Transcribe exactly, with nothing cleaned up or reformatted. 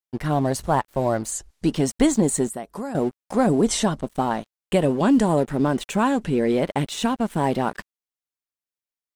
commerce platforms. Because businesses that grow, grow with Shopify. Get a one dollar per month trial period at shopify dot com.